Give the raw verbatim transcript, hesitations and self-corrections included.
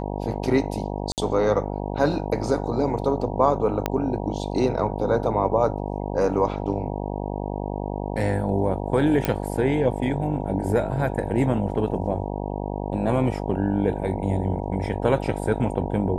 فكرتي صغيرة، هل الأجزاء كلها مرتبطة ببعض ولا كل جزئين أو ثلاثة مع بعض آه، لوحدهم؟ آه، هو كل شخصية فيهم أجزائها تقريبا مرتبطة ببعض، إنما مش كل الأج... يعني مش الثلاث شخصيات مرتبطين ببعض.